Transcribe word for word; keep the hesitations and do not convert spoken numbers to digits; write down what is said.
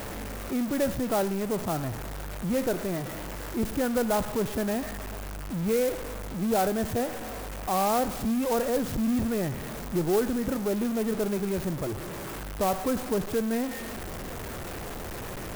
Impedance निकालनी है तो आसान है, ये करते हैं। इसके अंदर लास्ट क्वेश्चन है, ये वी आर एम एस है, आर सी और एल सीरीज में है, ये वोल्ट मीटर वैल्यूज मेजर करने के लिए सिंपल। तो आपको इस क्वेश्चन में